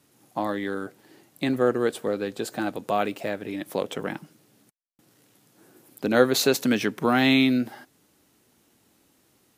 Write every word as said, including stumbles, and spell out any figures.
are your invertebrates, where they just kind of have a body cavity and it floats around. The nervous system is your brain.